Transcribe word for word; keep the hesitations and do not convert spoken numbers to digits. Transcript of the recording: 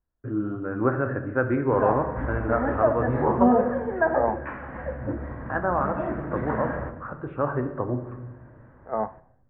ال- الوحدة الخفيفة بيجروا وراها عشان لا الحربة دي وقفت. اه. أنا معرفش إيه الطابور أصلا، محدش شرح لي إيه الطابور. اه.